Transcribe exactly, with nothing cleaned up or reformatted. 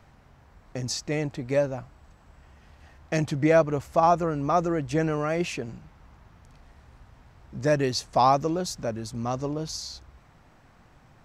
and stand together, and to be able to father and mother a generation that is fatherless, that is motherless,